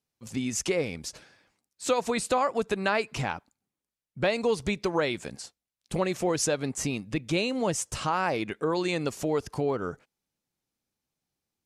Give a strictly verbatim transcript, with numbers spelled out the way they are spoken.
of these games. So if we start with the nightcap, Bengals beat the Ravens twenty-four seventeen. The game was tied early in the fourth quarter.